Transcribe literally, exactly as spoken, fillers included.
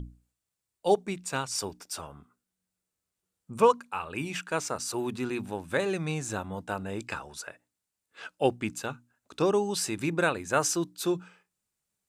Opica sudcom. Vlk a líška sa súdili vo veľmi zamotanej kauze. Opica, ktorú si vybrali za sudcu,